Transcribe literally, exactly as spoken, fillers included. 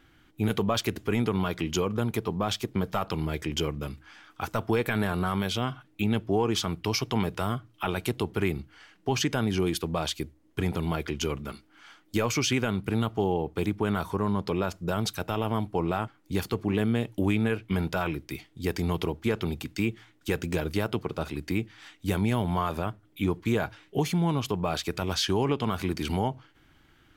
Είναι το μπάσκετ πριν τον Μάικλ Τζόρνταν και το μπάσκετ μετά τον Μάικλ Τζόρνταν. Αυτά που έκανε ανάμεσα είναι που όρισαν τόσο το μετά αλλά και το πριν. Πώς ήταν η ζωή στο μπάσκετ πριν τον Μάικλ Τζόρνταν. Για όσους είδαν πριν από περίπου ένα χρόνο το Last Dance, κατάλαβαν πολλά για αυτό που λέμε winner mentality, για την νοοτροπία του νικητή, για την καρδιά του πρωταθλητή, για μια ομάδα η οποία όχι μόνο στο μπάσκετ αλλά σε όλο τον αθλητισμό